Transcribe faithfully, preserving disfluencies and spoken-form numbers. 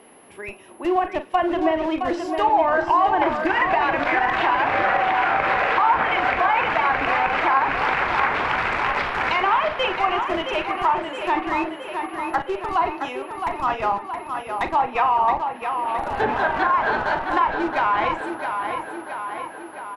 We want to fundamentally restore all that is good about America, all that is right about America. And I think what it's going to take across this country are people like you. I call y'all. I call y'all. Not, not you guys. You guys. You guys.